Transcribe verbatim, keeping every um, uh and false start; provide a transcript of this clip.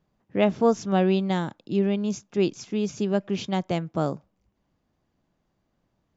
Raffles Marina Ernani Street Sri Siva Krishna Temple